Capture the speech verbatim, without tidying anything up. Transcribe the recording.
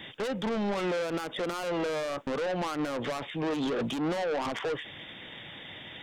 Pe drumul național roman Vaslui din nou a fost